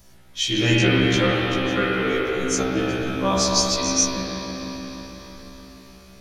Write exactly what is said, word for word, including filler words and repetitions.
She later returned to Frederick and submitted the process to his